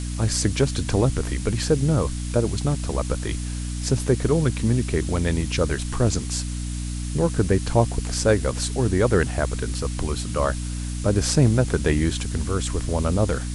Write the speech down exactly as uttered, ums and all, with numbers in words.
I suggested telepathy, but he said no, that it was not telepathy, since they could only communicate when in each other's presence. Nor could they talk with the Sagoths or the other inhabitants of Pellucidar by the same method they used to converse with one another.